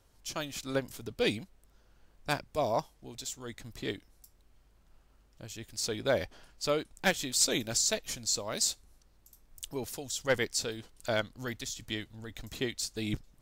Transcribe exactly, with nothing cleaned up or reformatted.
change the length of the beam, that bar will just recompute, as you can see there. So as you've seen, a section size will force Revit to um, redistribute and recompute the